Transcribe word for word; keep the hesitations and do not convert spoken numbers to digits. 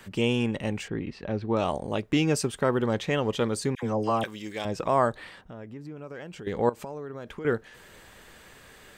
gain entries as well. Like being a subscriber to my channel, which I'm assuming a lot of you guys are, uh, gives you another entry, or a follower to my Twitter